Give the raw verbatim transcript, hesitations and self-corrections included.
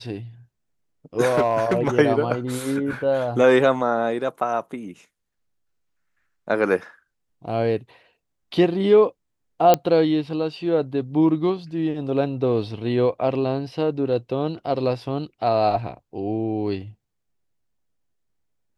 Sí. Ay, era Mayra. La Mayrita. vieja Mayra, papi. Hágale. A ver, ¿qué río atraviesa la ciudad de Burgos dividiéndola en dos? Río Arlanza, Duratón, Arlanzón, Adaja. Uy.